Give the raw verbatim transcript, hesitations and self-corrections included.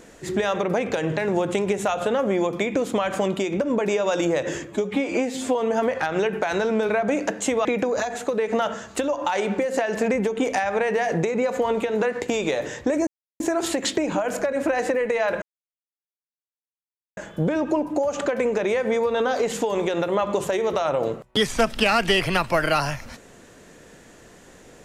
Display यहाँ पर भाई कंटेंट वॉचिंग के हिसाब से ना Vivo टी टू स्मार्टफोन की एकदम बढ़िया वाली है, क्योंकि इस फोन में हमें एमोलेड पैनल मिल रहा है भाई, अच्छी बात। टी टू एक्स को देखना, चलो आईपीएस एलसीडी जो कि एवरेज है दे दिया फोन के अंदर, ठीक है, लेकिन सिर्फ साठ हर्ट्ज का रिफ्रेश रेट है यार, बिल्कुल कॉस्ट कटिंग करी है Vivo ने ना इस फोन के अंदर, मैं आपको सही बता रहा हूँ। ये सब क्या देखना पड़ रहा है।